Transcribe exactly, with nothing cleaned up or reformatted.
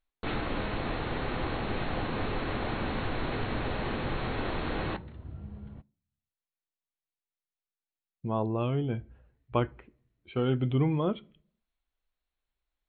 Vallahi öyle. Bak, şöyle bir durum var.